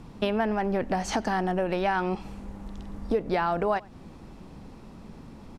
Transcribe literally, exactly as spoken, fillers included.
นี้มันวันหยุดราชการนะหรือยังหยุดยาวด้วย